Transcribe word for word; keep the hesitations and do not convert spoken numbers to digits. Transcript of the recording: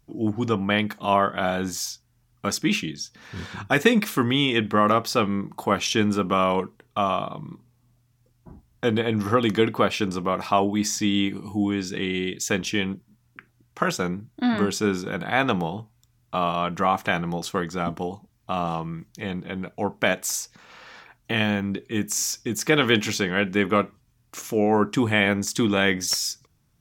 who the Menk are as a species. Mm-hmm. I think for me, it brought up some questions about, um, and, and really good questions about how we see who is a sentient person mm. versus an animal, uh, draft animals, for example, um, and, and or pets. And it's it's kind of interesting, right? They've got four, two hands, two legs,